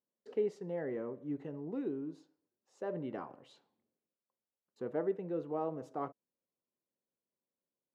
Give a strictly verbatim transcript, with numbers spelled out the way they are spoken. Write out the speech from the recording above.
Worst case scenario, you can lose seventy dollars. So if everything goes well and the stock